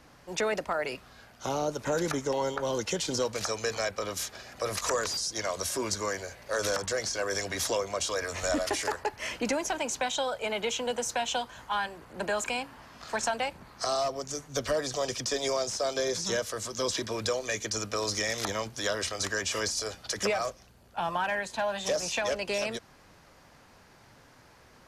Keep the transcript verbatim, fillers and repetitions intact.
Enjoy the party. Uh, the party will be going, well, the kitchen's open till midnight, but of, but of course, you know, the food's going to, or the drinks and everything will be flowing much later than that, I'm sure. You doing something special in addition to the special on the Bills game for Sunday? Uh, well, the, the party's going to continue on Sundays. Mm-hmm. Yeah, for, for those people who don't make it to the Bills game, you know, the Irishman's a great choice to, to come out. Uh, monitors, television, yes, will be showing yep, the game. Yep.